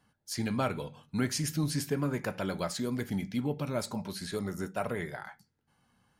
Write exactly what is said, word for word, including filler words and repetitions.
Sin embargo, no existe un sistema de catalogación definitivo para las composiciones de Tárrega.